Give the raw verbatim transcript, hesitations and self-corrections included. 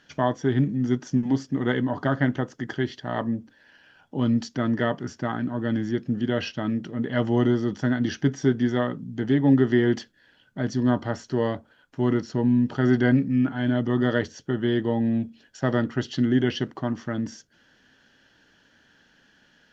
Schwarze hinten sitzen mussten oder eben auch gar keinen Platz gekriegt haben. Und dann gab es da einen organisierten Widerstand und er wurde sozusagen an die Spitze dieser Bewegung gewählt als junger Pastor, wurde zum Präsidenten einer Bürgerrechtsbewegung, Southern Christian Leadership Conference.